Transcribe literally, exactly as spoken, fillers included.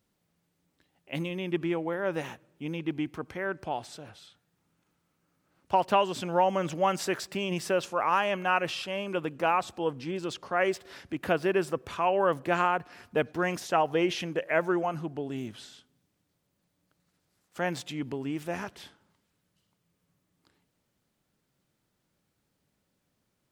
And you need to be aware of that. You need to be prepared, Paul says. Paul tells us in Romans one sixteen, he says, "For I am not ashamed of the gospel of Jesus Christ, because it is the power of God that brings salvation to everyone who believes." Friends, do you believe that?